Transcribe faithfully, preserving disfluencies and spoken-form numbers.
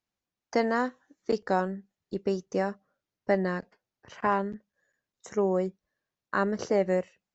Dyna ddigon i beidio bynnag rhan, trwy, am y llyfr.